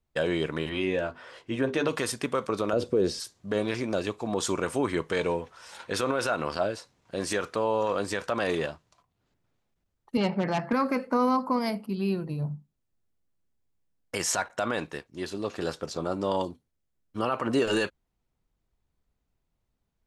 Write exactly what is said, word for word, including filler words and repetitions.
a vivir mi vida. Y yo entiendo que ese tipo de personas pues ven el gimnasio como su refugio, pero eso no es sano, ¿sabes? En cierto, en cierta medida. Sí, es verdad. Creo que todo con equilibrio. Exactamente. Y eso es lo que las personas no, no han aprendido. De